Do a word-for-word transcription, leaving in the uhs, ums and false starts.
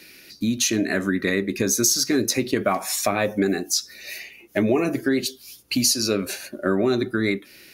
each and every day, because this is going to take you about five minutes. And one of the great pieces of, or one of the great